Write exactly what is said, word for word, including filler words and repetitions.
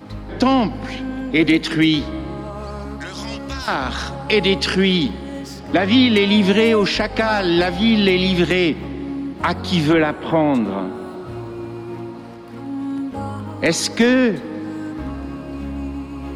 Le temple est détruit. Le rempart est détruit. La ville est livrée aux chacals. La ville est livrée à qui veut la prendre. Est-ce que